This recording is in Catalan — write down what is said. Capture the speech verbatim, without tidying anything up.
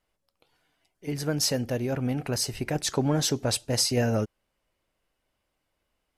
Ells van ser anteriorment classificats com una subespècie del gènere.